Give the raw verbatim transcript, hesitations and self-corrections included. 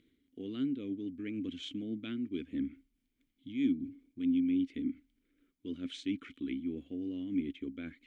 Orlando will bring but a small band with him. You, when you meet him, will have secretly your whole army at your back.